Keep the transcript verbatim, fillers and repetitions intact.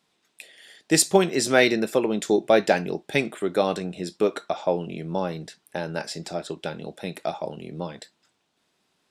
This point is made in the following talk by Daniel Pink regarding his book A Whole New Mind, and that's entitled Daniel Pink, A Whole New Mind.